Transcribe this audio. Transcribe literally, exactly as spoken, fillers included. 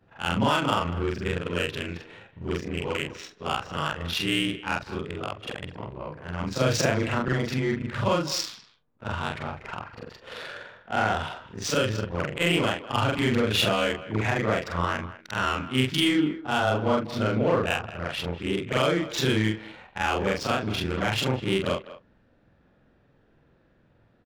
Uh, my mum, who is a bit of a legend, was in the audience last night, and she absolutely loved James Bond vlog, and I'm so sad we can't bring it to you because the hard drive carked it. Uh, it's so disappointing. Anyway, I hope you enjoyed the show. We had a great time. Um, if you uh, want to know more about Irrational Fear, go to our website, which is irrational fear dot com.